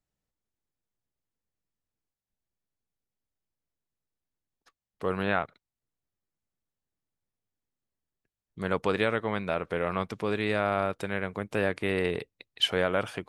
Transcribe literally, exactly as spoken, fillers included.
Pues mira, me lo podría recomendar, pero no te podría tener en cuenta ya que soy alérgico.